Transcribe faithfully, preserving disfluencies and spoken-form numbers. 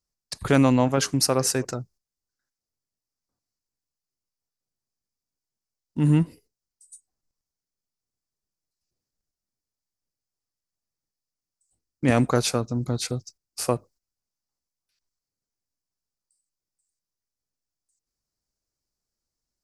Querendo ou não, vais começar a aceitar. Uhum. É, é um bocado chato, é um bocado chato. De facto.